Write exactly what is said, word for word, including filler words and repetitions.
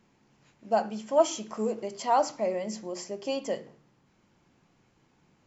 but before she could the child's parents was located